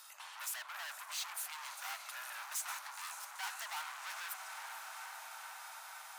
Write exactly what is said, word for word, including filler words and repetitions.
نستعملها تمشي في مصلحة البيت. طبعا